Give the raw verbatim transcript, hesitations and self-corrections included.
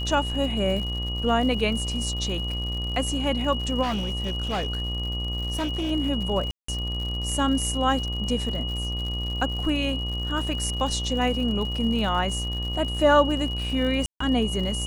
touch off her hair, blown against his cheek, as he had helped her on with her cloak. Something in her voice, some slight diffidence, a queer, half-expostulating look in the eyes that fell with a curious uneasiness